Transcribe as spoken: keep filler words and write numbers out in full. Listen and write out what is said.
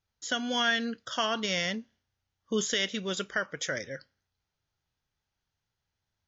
someone called in who said he was a perpetrator.